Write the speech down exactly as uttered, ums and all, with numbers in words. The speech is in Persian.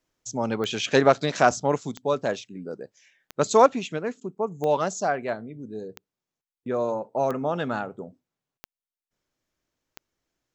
خصمانه باشه. خیلی وقتا این خصم‌ها رو فوتبال تشکیل داده و سوال پیش میاد فوتبال واقعا سرگرمی بوده یا آرمان مردم؟